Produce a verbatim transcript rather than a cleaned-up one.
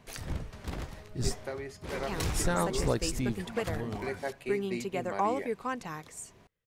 Sounds like Steve. Bringing together all of your contacts